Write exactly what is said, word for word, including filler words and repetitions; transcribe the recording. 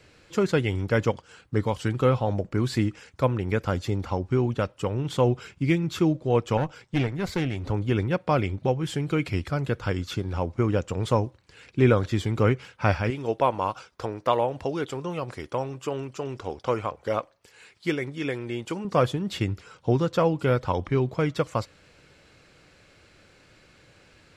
趨勢仍然繼續。美國選舉項目表示，今年嘅提前投票日總數已經超過咗二零一四年同二零一八年國會選舉期間嘅提前投票日總數。呢兩次選舉係喺奧巴馬同特朗普嘅總統任期當中中途推行嘅。二零二零年總統大選前，好多州嘅投票規則發